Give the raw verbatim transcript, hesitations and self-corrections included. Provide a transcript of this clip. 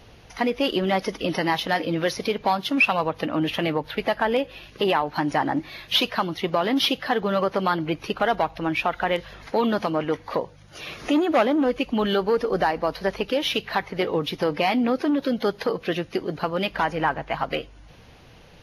রাজধানীতে United international ইউনিভার্সিটির পঞ্চম সমাবর্তন অনুষ্ঠানে বক্তৃতাকালে এই আহ্বান জানান। শিক্ষামন্ত্রী বলেন, শিক্ষার গুণগত মান বৃদ্ধি করা বর্তমান সরকারের অন্যতম লক্ষ্য। তিনি বলেন, নৈতিক মূল্যবোধ ও দায়বদ্ধতা থেকে শিক্ষার্থীদের অর্জিত জ্ঞান নতুন নতুন তথ্য ও প্রযুক্তি উদ্ভাবনে কাজে লাগাতে হবে।